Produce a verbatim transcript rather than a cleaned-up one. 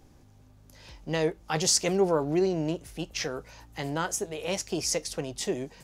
Now, I just skimmed over a really neat feature, and that's that the S K six twenty-two